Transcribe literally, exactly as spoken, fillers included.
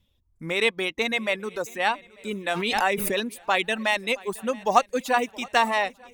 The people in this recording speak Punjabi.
ਮੇਰੇ ਬੇਟੇ ਨੇ ਮੈਨੂੰ ਦੱਸਿਆ ਕਿ ਨਵੀਂ ਆਈ ਫ਼ਿਲਮ ਸਪਾਈਡਰਮੈਨ ਨੇ ਉਸ ਨੂੰ ਬਹੁਤ ਉਤਸ਼ਾਹਿਤ ਕੀਤਾ ਹੈ।